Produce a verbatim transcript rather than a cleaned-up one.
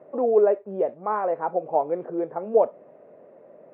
ดูละเอียดมากเลยครับผมขอเงินคืนทั้งหมด